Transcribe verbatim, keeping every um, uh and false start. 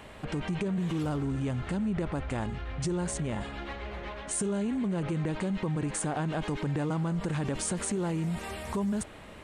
atau tiga minggu lalu yang kami dapatkan, jelasnya. Selain mengagendakan pemeriksaan atau pendalaman terhadap saksi lain, Komnas